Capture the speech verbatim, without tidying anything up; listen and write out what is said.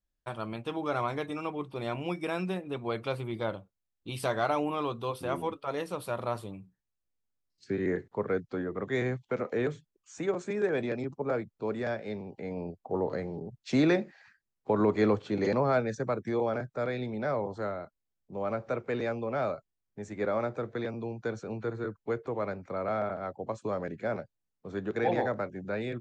Realmente Bucaramanga tiene una oportunidad muy grande de poder clasificar y sacar a uno de los dos, sea Sí, Fortaleza o sea Racing. sí, es correcto. Yo creo que es, pero ellos sí o sí deberían ir por la victoria en, en, Colo- en Chile, por lo que los chilenos en ese partido van a estar eliminados, o sea, no van a estar peleando nada, ni siquiera van a estar peleando un tercer, un tercer puesto para entrar a, a Copa Sudamericana. Entonces yo creería que a Ojo, partir de ahí